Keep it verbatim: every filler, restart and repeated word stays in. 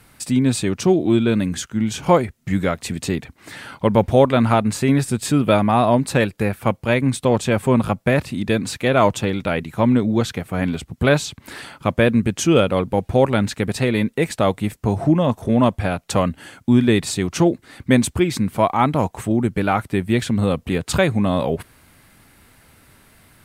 Stigende C O to udledning skyldes høj byggeaktivitet. Aalborg Portland har den seneste tid været meget omtalt, da fabrikken står til at få en rabat i den skatteaftale, der i de kommende uger skal forhandles på plads. Rabatten betyder, at Aalborg Portland skal betale en ekstra afgift på hundrede kroner per ton udledt C O to, mens prisen for andre kvotebelagte virksomheder bliver tre hundrede og